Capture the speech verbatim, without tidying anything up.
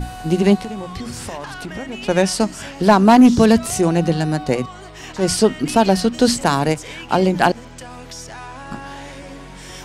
diventeremo più forti proprio attraverso la manipolazione della materia, cioè so, farla sottostare alle, alle